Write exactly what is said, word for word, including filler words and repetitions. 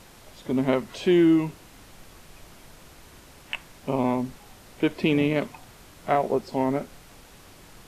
It's going to have two um, fifteen amp outlets on it.